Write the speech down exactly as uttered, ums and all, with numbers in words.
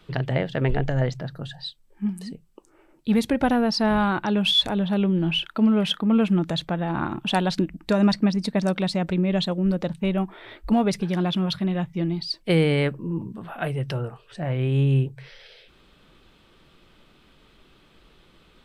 Me encanta, ¿eh? O sea, me encanta dar estas cosas. Uh-huh. Sí. ¿Y ves preparadas a, a, los, a los alumnos? ¿Cómo los, cómo los notas para...? O sea, las, tú además que me has dicho que has dado clase a primero, a segundo, a tercero. ¿Cómo ves que llegan las nuevas generaciones? Eh, hay de todo. O sea, hay...